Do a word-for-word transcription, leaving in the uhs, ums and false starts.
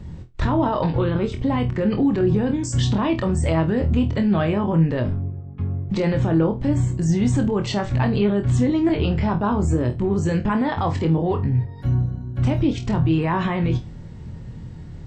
Trauer um Ulrich Pleitgen, Udo Jürgens Streit ums Erbe geht in neue Runde. Jennifer Lopez süße Botschaft an ihre Zwillinge Inka Bause, Busenpanne auf dem roten Teppich. Tabea Heinig